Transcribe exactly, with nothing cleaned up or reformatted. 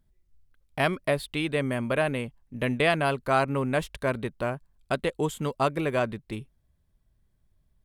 M S T ਦੇ ਮੈਂਬਰਾਂ ਨੇ ਡੰਡਿਆਂ ਨਾਲ ਕਾਰ ਨੂੰ ਨਸ਼ਟ ਕਰ ਦਿੱਤਾ ਅਤੇ ਉਸ ਨੂੰ ਅੱਗ ਲਗਾ ਦਿੱਤੀ।